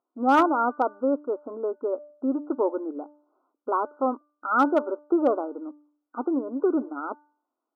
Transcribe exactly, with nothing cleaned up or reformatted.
ഞാൻ ആ സബ്വേ സ്റ്റേഷനിലേക്ക് തിരിച്ചു പോകുന്നില്ല. പ്ലാറ്റ്ഫോം ആകെ വൃത്തികേടായിരുന്നു. അതിന് എന്തൊരു നാ